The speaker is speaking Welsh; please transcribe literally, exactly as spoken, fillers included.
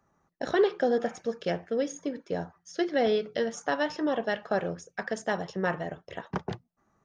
Ychwanegodd y datblygiad ddwy stiwdio, swyddfeydd, ystafell ymarfer corws ac ystafell ymarfer opera.